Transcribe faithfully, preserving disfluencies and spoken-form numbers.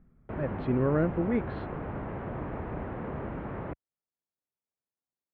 I haven't seen him around for weeks.